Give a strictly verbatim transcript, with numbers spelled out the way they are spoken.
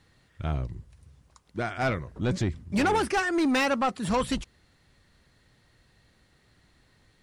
Um, I, I don't know. Let's see. You know what's gotten me mad about this whole situation?